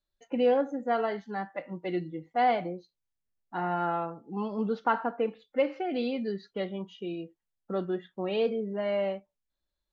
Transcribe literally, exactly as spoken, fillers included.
As crianças, elas na, no período de férias, ah, um, um dos passatempos preferidos que a gente produz com eles é